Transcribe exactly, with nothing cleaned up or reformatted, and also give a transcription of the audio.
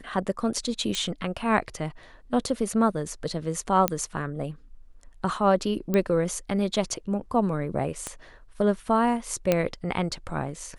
had the constitution and character not of his mother's but of his father's family. A hardy, rigorous, energetic Montgomery race, full of fire, spirit, and enterprise.